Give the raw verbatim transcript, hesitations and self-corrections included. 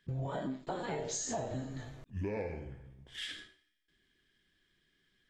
one five seven Lounge.